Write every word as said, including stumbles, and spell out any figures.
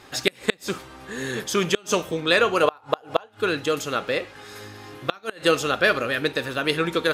Es que es un, es un Johnson junglero. Bueno, va, va, va con el Johnson A P. Va con el Johnson A P, pero obviamente Cesnami es el único que